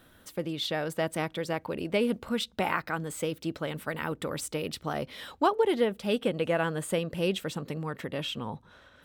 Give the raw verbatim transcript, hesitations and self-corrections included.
for these shows, that's Actors Equity, they had pushed back on the safety plan for an outdoor stage play. What would it have taken to get on the same page for something more traditional?